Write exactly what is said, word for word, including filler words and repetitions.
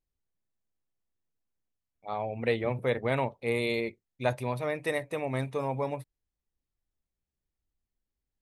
Ah, hombre, Jonfer, bueno, eh, lastimosamente en este momento no podemos